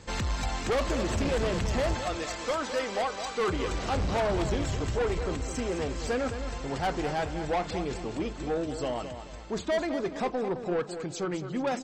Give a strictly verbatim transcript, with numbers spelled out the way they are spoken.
Welcome to C N N ten on this Thursday, March thirtieth. I'm Carl Azuz, reporting from the C N N Center, and we're happy to have you watching as the week rolls on. We're starting with a couple reports concerning U S